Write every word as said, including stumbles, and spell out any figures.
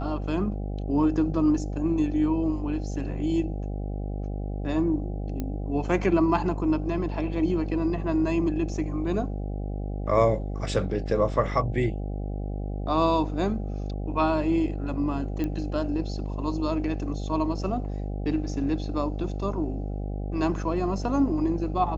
اه فاهم، وتفضل مستني اليوم ولبس العيد، فاهم. وفاكر لما احنا كنا بنعمل حاجة غريبة كده، ان احنا ننيم اللبس جنبنا. اه عشان بتبقى فرحان بيه. اه فاهم. وبقى ايه لما تلبس بقى اللبس بقى، خلاص بقى رجعت من الصالة مثلا، تلبس اللبس بقى وتفطر وننام شوية مثلا، وننزل بقى